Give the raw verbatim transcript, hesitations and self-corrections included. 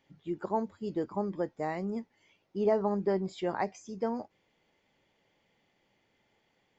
du Grand Prix de Grande-Bretagne, il abandonne sur accident.